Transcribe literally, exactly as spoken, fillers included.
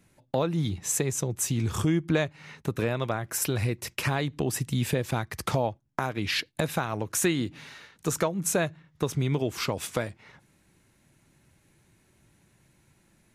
alle Saisonziele kübeln. Der Trainerwechsel hat keinen positiven Effekt gehabt. Er war ein Fehler gewesen. Das Ganze, das müssen wir aufschaffen.